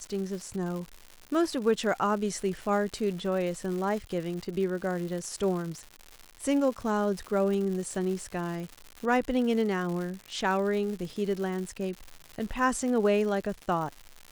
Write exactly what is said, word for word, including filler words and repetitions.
frostings of snow, most of which are obviously far too joyous and life-giving to be regarded as storms. Single clouds growing in the sunny sky, ripening in an hour, showering the heated landscape, and passing away like a thought,